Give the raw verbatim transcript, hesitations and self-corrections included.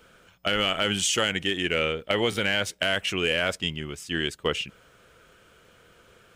I, uh, I was just trying to get you to. I wasn't ask, actually asking you a serious question.